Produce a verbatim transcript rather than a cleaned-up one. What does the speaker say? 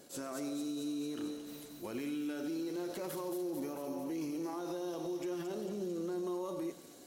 سعير وللذين كفروا بربهم عذاب جهنم وبئس